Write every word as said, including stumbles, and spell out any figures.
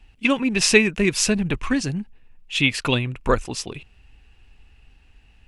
You don't mean to say that they have sent him to prison?" she exclaimed breathlessly.